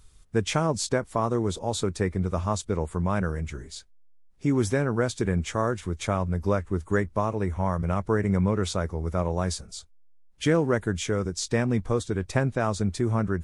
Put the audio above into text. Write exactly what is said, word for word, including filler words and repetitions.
The child's stepfather was also taken to the hospital for minor injuries. He was then arrested and charged with child neglect with great bodily harm and operating a motorcycle without a license. Jail records show that Stanley posted a ten thousand two hundred